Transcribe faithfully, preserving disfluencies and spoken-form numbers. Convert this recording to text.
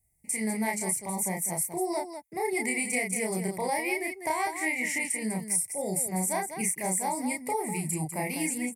начал сползать со стула, но, не доведя дело до половины, также решительно всполз назад и сказал не то в виде укоризны,